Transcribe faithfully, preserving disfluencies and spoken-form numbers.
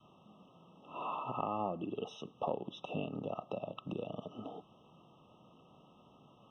How do you suppose Ken got that gun?